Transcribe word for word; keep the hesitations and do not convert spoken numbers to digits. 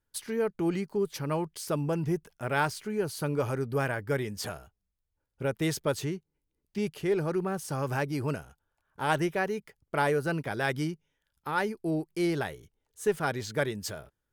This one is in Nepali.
राष्ट्रिय टोलीको छनौट सम्बन्धित राष्ट्रिय सङ्घहरूद्वारा गरिन्छ र त्यसपछि ती खेलहरूमा सहभागी हुन आधिकारिक प्रायोजनका लागि आइओएलाई सिफारिस गरिन्छ।